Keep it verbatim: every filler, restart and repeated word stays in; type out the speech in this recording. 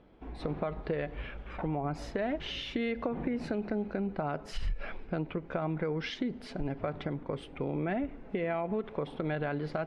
Sunt foarte frumoase și copiii sunt încântați pentru că am reușit să ne facem costume. Ei au avut costume realizate